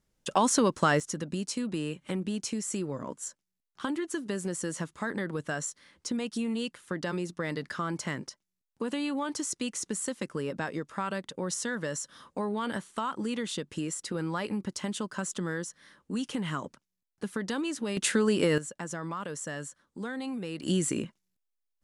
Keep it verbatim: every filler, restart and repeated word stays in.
which also applies to the B two B and B two C worlds. Hundreds of businesses have partnered with us to make Unique for Dummies branded content. Whether you want to speak specifically about your product or service or want a thought leadership piece to enlighten potential customers, we can help. The For Dummies way truly is, as our motto says, learning made easy.